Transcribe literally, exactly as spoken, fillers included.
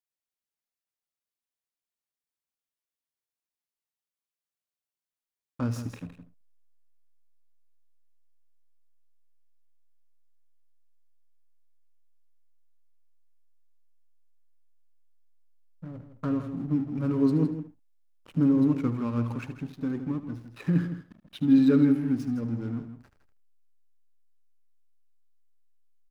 Ah, c'est clair. Heu, alors, m malheureusement malheureusement, tu vas vouloir raccrocher tout de suite avec moi parce que je n'ai jamais vu Le Seigneur des Anneaux.